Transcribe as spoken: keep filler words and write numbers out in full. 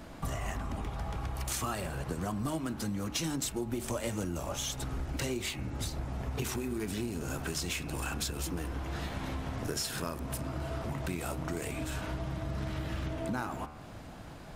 Then, fire at the wrong moment and your chance will be forever lost. Patience. If we reveal our position to Hamsel's men, this fountain will be our grave. Now,